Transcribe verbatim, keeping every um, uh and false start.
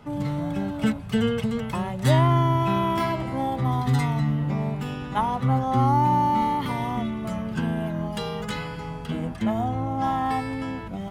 agar kenanganku tak perlahan menghilang ditelan